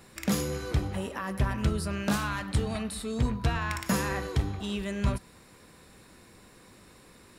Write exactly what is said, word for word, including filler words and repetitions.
Hey, I got news, I'm not doing too bad, even though